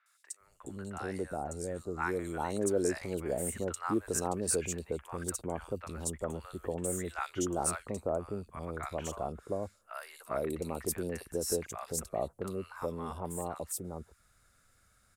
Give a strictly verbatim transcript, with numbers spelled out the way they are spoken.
im Grunde daher, dass wir lange überlegt haben, dass wir eigentlich als vierter Name bei der Organisation mitgemacht haben. Wir haben damals begonnen mit Freelance Consulting, das war mir ganz klar. Jeder Marketing-Experte hat extrem Spaß damit. Dann haben wir auf Finanz